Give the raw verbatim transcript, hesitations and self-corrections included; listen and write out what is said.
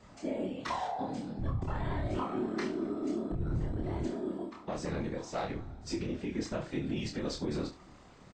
Fazer aniversário significa estar feliz pelas coisas